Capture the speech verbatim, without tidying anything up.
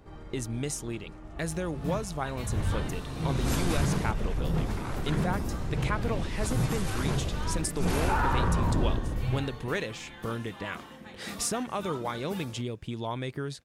is misleading, as there was violence inflicted on the U S Capitol building. In fact, the Capitol hasn't been breached since the War of eighteen twelve, when the British burned it down. Some other Wyoming G O P lawmakers